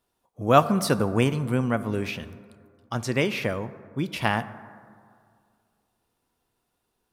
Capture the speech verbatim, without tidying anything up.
Welcome to the Waiting Room Revolution. On today's show, we chat